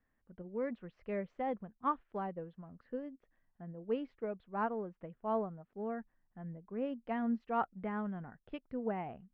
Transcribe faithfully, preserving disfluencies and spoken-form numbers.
But the words were scarce said when off fly those monks' hoods, and the waist ropes rattle as they fall on the floor, and the grey gowns drop down and are kicked away.